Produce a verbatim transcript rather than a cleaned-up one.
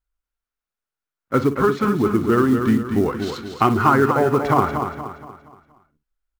As a person with a very deep voice, I'm hired all the time.